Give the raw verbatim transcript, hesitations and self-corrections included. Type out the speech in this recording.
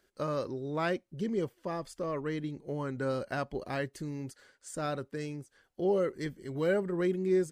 uh, like, give me a five-star rating on the Apple iTunes side of things, or if wherever the rating is,